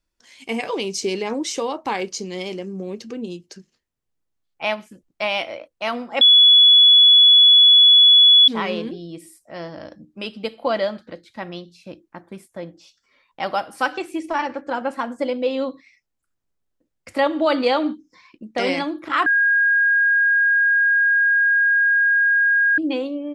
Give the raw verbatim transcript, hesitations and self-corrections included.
É realmente, ele é um show à parte, né? Ele é muito bonito. É, é, é um. É... Hum. Eles uh, meio que decorando praticamente a tua estante. É, só que essa história do Troll das Fadas, ele é meio trambolhão, então é. Ele não cabe nem